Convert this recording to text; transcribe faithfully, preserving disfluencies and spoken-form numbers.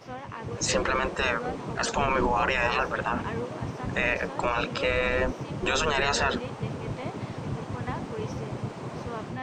Simplemente es como mi jugador ideal, ¿verdad? Eh, con el que yo soñaría ser.